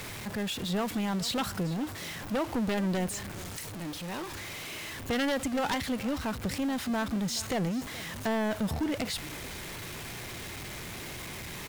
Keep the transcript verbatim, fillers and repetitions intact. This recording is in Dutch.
zelf mee aan de slag kunnen. Welkom Bernadette. Dankjewel. Bernadette, ik wil eigenlijk heel graag beginnen vandaag met een stelling. Uh, een goede experiment